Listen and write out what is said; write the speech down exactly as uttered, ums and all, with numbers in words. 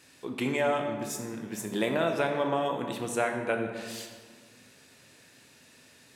Ging ja ein bisschen, ein bisschen länger, sagen wir mal. Und ich muss sagen, dann